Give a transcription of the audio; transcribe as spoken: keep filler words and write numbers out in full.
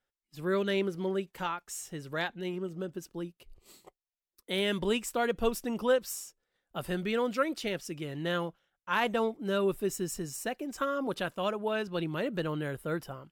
His real name is Malik Cox. His rap name is Memphis Bleek. And Bleek started posting clips of him being on Drink Champs again. Now, I don't know if this is his second time, which I thought it was, but he might have been on there a third time.